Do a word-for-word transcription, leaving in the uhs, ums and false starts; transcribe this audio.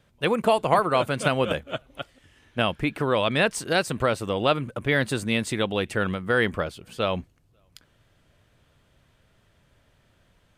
They wouldn't call it the Harvard offense now, would they? No, Pete Carrillo. I mean, that's that's impressive, though. eleven appearances in the N C double A tournament. Very impressive. So,